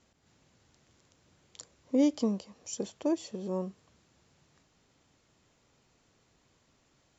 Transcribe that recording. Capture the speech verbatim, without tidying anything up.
викинги шестой сезон